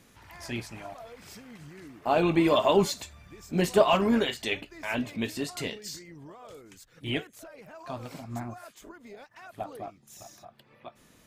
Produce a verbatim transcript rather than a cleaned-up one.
See, Sneal. I will be your host, Mister Unrealistic, and Missus Tits. Yep. God, look at that mouth. Flap, flap, flap, flap, flap.